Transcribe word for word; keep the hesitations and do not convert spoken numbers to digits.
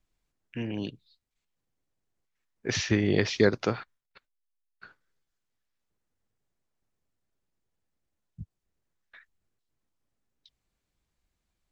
Mm, sí, es cierto.